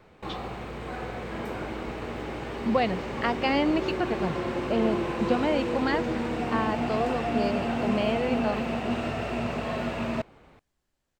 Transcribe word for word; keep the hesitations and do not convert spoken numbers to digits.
Bueno, acá en México te cuento, eh, yo me dedico más a todo lo que me he dedicado